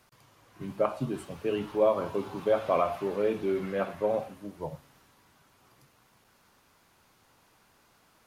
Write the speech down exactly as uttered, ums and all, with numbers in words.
Une partie de son territoire est recouvert par la forêt de Mervan-Vouvant.